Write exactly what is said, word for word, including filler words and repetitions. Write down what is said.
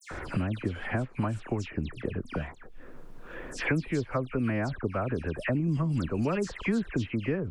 and I'd give half my fortune to get it back. Cynthia's husband may ask about it at any moment, and what excuse can she give?